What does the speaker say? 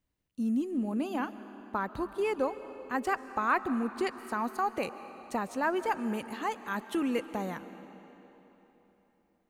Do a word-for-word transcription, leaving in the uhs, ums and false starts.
ᱤᱧᱤᱧ ᱢᱚᱱᱮᱭᱟ ᱯᱟᱴᱷᱚᱠᱤᱭᱟᱹ ᱫᱚ ᱟᱡᱟᱜ ᱯᱟᱴᱷ ᱢᱩᱪᱟᱹᱫ ᱥᱟᱶ ᱥᱟᱶᱛᱮ ᱪᱟᱪᱞᱟᱣᱤᱡᱟᱜ ᱢᱮᱫᱦᱟᱭ ᱟᱹᱪᱩᱨ ᱞᱮᱫ ᱛᱟᱭᱟ ᱾